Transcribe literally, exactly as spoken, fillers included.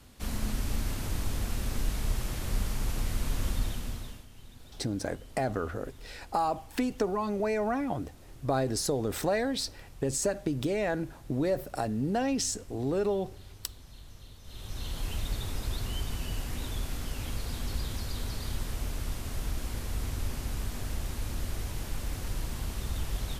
Tunes I've ever heard. Uh, Feet the Wrong Way Around by the Solar Flares. That set began with a nice little